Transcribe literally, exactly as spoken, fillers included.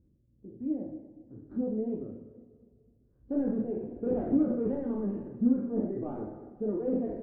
Just being a good neighbor. Sometimes we think, if I do it for them, I'm going to have to do it for everybody. It's going to raise that